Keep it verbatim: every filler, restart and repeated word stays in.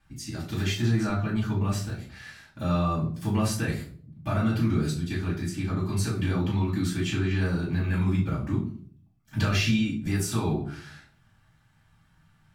A to ve čtyřech základních oblastech. V oblastech parametrů dojezdu těch elektrických a dokonce dvě automobilky usvědčily, že ne, nemluví pravdu. Další věc jsou